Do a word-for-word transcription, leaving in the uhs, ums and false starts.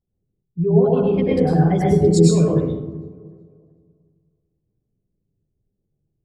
Your inhibitor has been destroyed.